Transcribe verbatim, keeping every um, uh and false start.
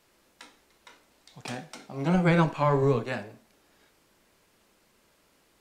Okay, I'm gonna write down power rule again.